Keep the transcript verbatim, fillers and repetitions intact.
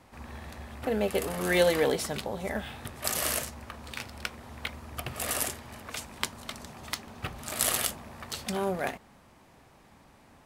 I'm going to make it really, really simple here. All right.